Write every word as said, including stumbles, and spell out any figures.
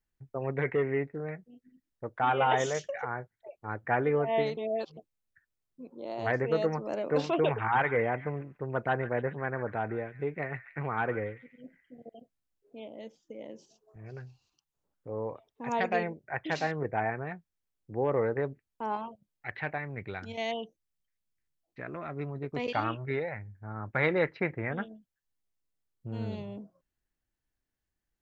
समुद्र के बीच में, तो काला यस। आइलैंड, आँख, आँख काली होती है। यस भाई यस देखो तुम यस तुम तुम बराबर। हार गए यार, तुम तुम बता नहीं पाए, देखो मैंने बता दिया, ठीक है तुम हार गए। Yes yes. है ना। तो अच्छा हार गई। टाइम अच्छा टाइम बिताया ना, बोर हो रहे थे, हाँ। अच्छा टाइम निकला। यस। चलो अभी मुझे कुछ पहली। काम भी है। हाँ पहले अच्छी थी, है ना। हम्म हम्म। हम्म।